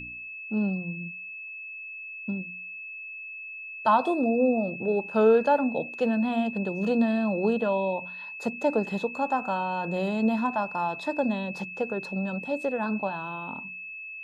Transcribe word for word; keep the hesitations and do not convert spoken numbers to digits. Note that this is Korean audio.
음, 음. 나도 뭐, 뭐, 별다른 거 없기는 해. 근데 우리는 오히려 재택을 계속 하다가, 내내 하다가, 최근에 재택을 전면 폐지를 한 거야.